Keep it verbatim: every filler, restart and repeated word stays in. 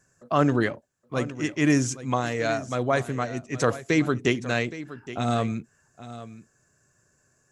unreal. Like unreal. It, it is like, my it uh, is my wife my, and my it, it's uh, our favorite date night. Favorite date um, night. Um,